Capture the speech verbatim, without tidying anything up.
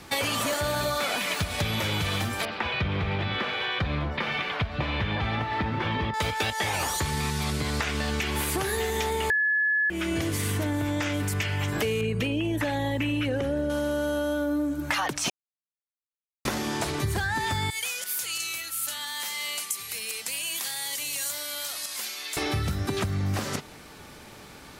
Baby Radio. Cut. Vielfalt, Baby Radio.